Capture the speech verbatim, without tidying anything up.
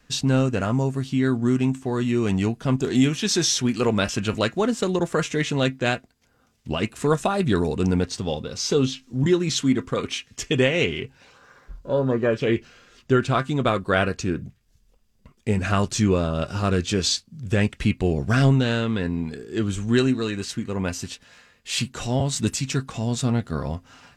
Just know that I'm over here rooting for you and you'll come through. It was just a sweet little message of like, what is a little frustration like that like for a five-year-old in the midst of all this? So it's really sweet approach. Today, oh my gosh, I, they're talking about gratitude and how to uh, how to just thank people around them. And it was really, really the sweet little message. She calls, the teacher calls on a girl